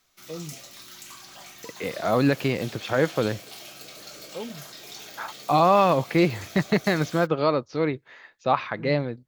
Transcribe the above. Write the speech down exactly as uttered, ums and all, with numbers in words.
قول لي. إيه، اقول لك ايه، انت مش عارف ولا ايه؟ قول لي. اه اوكي. انا سمعت غلط، سوري. صح، مم. جامد.